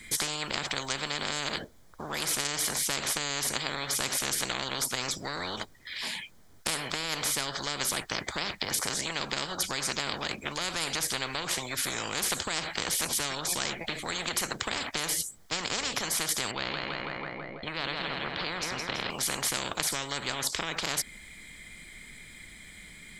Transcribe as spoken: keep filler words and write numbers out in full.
named after living in a racist and sexist and heterosexist and all of those things world. And then self-love is like that practice, because, you know, Bell Hooks breaks it down like love ain't just an emotion you feel, it's a practice. And so it's like before you get to the practice in any consistent way, you got to kind of repair some things. And so that's why I love y'all's podcast.